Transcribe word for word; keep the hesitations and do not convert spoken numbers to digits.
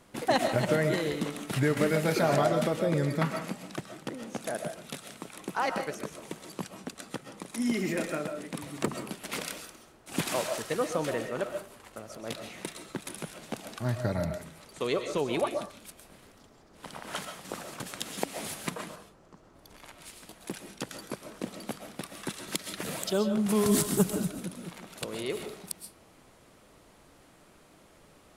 Depois dessa chamada eu tô até indo, tá? Que isso, cara? Ai, tá pensando. Ih, já tá. Ó, oh, você tem noção, Meirelles. Olha. Nossa, mais bicho. Ai, caralho. Sou eu? Sou eu aqui? Jambu. Sou eu?